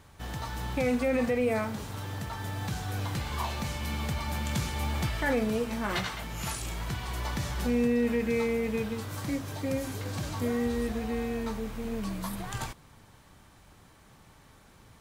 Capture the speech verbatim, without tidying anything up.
Here's doing the video. Kind of neat, huh?